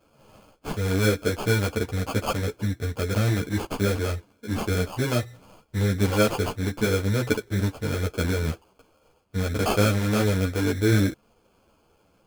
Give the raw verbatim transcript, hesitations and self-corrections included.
Является цельно предназначенной пентаграммой из цвета и серафима, не удержавшись, летела в метр и рухнула на колено. Не обращая внимания на галилею